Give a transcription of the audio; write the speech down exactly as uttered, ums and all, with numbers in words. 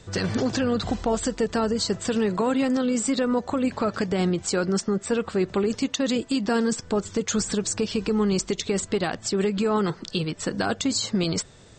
U trenutku posete Tadića Crnoj Gori analiziramo koliko akademici, odnosno crkva i političari, i danas podstiču srpske hegemonističke aspiracije u regionu. Ivica Dačić, ministar